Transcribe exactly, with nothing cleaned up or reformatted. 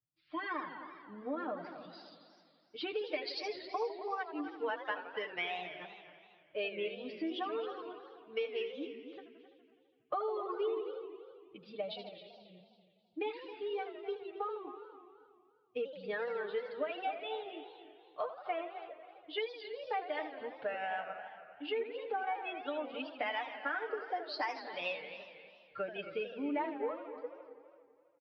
Ça, moi aussi. Je les achète au moins une fois par semaine. Aimez-vous ce genre, Meredith? Oh oui, dit la jeune fille. Merci infiniment. Eh bien, je dois y aller. Au fait, je suis Madame Cooper. Je vis dans la maison juste à la fin de Sunshine Lane. Connaissez-vous la route?